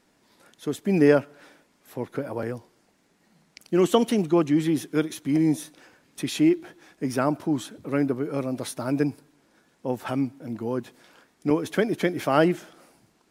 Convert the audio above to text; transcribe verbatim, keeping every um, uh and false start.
So it's been there for quite a while. You know, sometimes God uses our experience to shape examples around about our understanding of him and God. You know, it's twenty twenty-five.